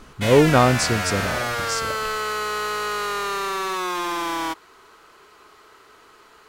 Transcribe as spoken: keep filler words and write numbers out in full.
No nonsense at all, he said.